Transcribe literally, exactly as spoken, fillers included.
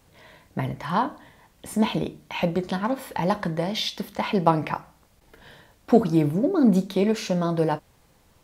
معناتها اسمح لي حبيت نعرف على قداش تفتح البنكه. Pourriez-vous m'indiquer le chemin de la